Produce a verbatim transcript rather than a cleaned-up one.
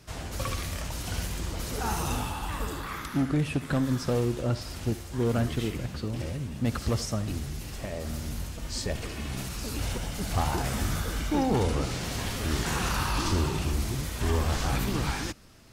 You guys should come inside us with the Rancho Relaxo. Make plus sign. Ten seconds. Five, four, three, two, one.